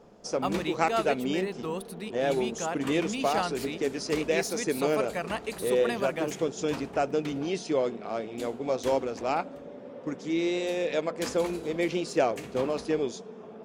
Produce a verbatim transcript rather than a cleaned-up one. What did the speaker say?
muito rapidamente, né, os primeiros passos. A gente quer ver se ainda essa semana é, já temos condições de estar dando início a, a, em algumas obras lá, porque é uma questão emergencial. Então nós temos